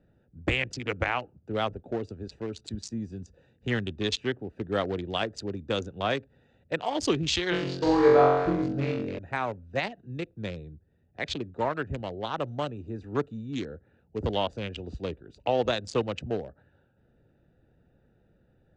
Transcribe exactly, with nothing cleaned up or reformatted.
bantied about throughout the course of his first two seasons here in the district. We'll figure out what he likes, what he doesn't like. And also he shares a story about Coos Mania and how that nickname actually garnered him a lot of money his rookie year with the Los Angeles Lakers. All that and so much more.